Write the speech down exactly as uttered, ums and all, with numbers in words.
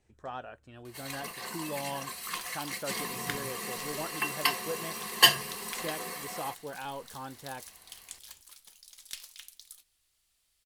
product. You know, we've done that for too long. It's time to start getting serious. So if we're wanting to do heavy equipment, check the software out, contact